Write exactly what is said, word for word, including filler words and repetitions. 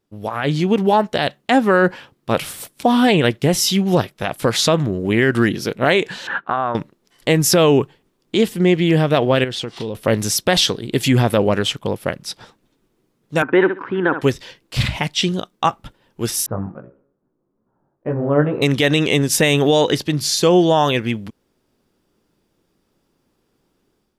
why you would want that ever, but fine. I guess you like that for some weird reason, right? Um, and so if maybe you have that wider circle of friends, especially if you have that wider circle of friends, that bit of cleanup with catching up with somebody and learning and getting and saying, well, it's been so long, it'd be